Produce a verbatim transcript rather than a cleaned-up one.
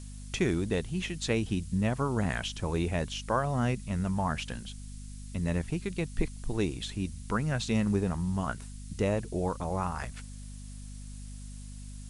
Two, that he should say he'd never rest till he had Starlight and the Marstons, and that if he could get picked police, he'd bring us in within a month, dead or alive.